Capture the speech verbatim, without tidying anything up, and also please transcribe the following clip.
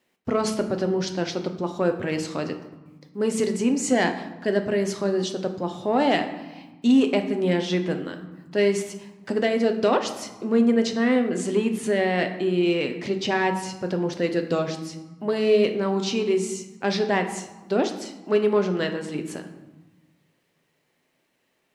просто потому, что что-то плохое происходит. Мы сердимся, когда происходит что-то плохое, и это неожиданно. То есть, когда идет дождь, мы не начинаем злиться и кричать, потому что идет дождь. Мы научились ожидать дождь, мы не можем на это злиться.